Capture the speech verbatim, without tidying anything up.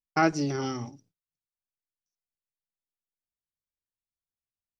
हाँ जी हाँ।